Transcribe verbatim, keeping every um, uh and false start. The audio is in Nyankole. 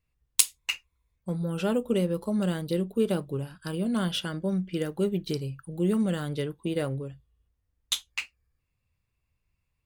Omwojo arikureebeka omu rangi erikwiragura ariyo nashamba omupiira gw'ebigyere oguri omu rangi erikwiragura.